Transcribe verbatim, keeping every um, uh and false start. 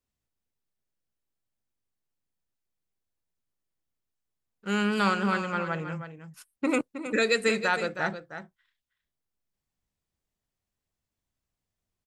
Mm, no, no es un animal marino. Creo que sí, está, está.